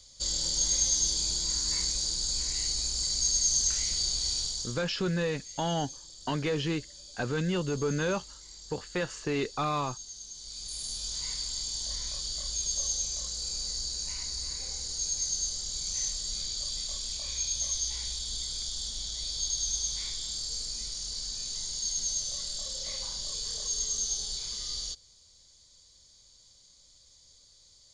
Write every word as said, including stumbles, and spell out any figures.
Vachonnet en engagé à venir de bonne heure pour faire ses ah.